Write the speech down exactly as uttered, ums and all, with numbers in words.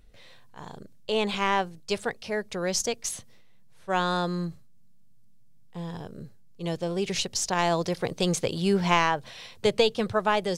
um, and have different characteristics from, um, you know, the leadership style, different things that you have, that they can provide those